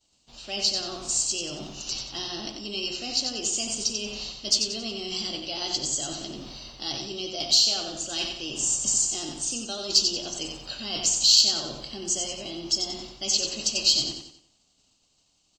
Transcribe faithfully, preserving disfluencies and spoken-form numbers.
Fragile steel. Uh, you know, you're fragile, you're sensitive, but you really know how to guard yourself. And, uh, you know, that shell, it's like this um, symbology of the crab's shell comes over, and uh, that's your protection.